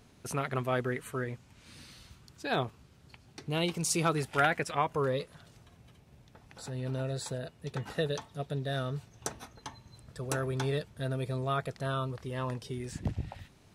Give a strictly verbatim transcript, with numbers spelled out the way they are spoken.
it's not going to vibrate free. So, now you can see how these brackets operate. So you'll notice that it can pivot up and down to where we need it, and then we can lock it down with the Allen keys.